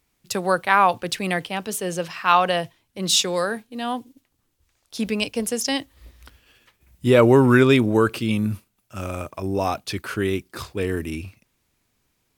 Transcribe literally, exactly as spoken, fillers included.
to work out between our campuses of how to ensure, you know, keeping it consistent? Yeah, we're really working uh, a lot to create clarity